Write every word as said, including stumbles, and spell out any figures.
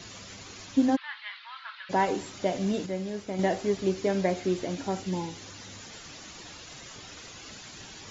He noted that most of the bikes that meet the new standards use lithium batteries and cost more.